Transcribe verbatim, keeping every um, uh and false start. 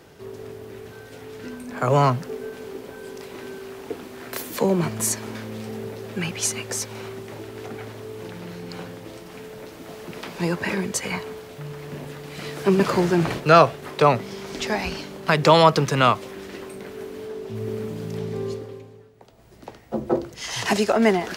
How long? Four months. Maybe six. Are your parents here? I'm gonna call them. No, don't. Trey. I don't want them to know. Have you got a minute?